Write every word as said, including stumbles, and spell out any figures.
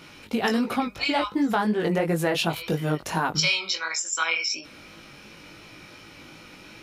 die einen kompletten Wandel in der Gesellschaft bewirkt haben.